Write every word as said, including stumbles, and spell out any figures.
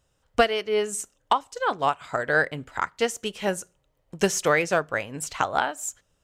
But it is often a lot harder in practice because the stories our brains tell us